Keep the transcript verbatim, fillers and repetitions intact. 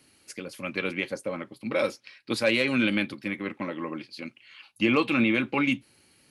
Es que las fronteras viejas estaban acostumbradas. Entonces ahí hay un elemento que tiene que ver con la globalización. Y el otro a nivel político